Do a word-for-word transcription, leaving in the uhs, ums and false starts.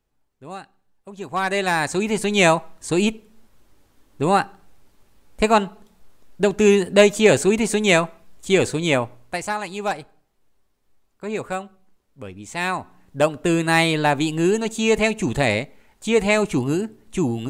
Đúng không ạ? Ông chìa khóa đây là số ít hay số nhiều? Số ít. Đúng không ạ? Thế còn động từ đây chia ở số ít hay số nhiều? Chia ở số nhiều. Tại sao lại như vậy? Có hiểu không? Bởi vì sao? Động từ này là vị ngữ, nó chia theo chủ thể, chia theo chủ ngữ, chủ